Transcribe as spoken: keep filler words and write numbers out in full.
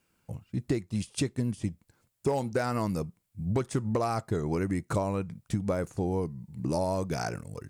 He'd take these chickens, he'd throw them down on the butcher block or whatever you call it, two by four log, I don't know what